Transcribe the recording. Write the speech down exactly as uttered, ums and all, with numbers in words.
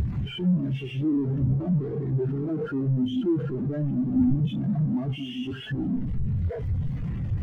Сумма осуществляет надо реализовать свою мечту создания динамичного масштаба.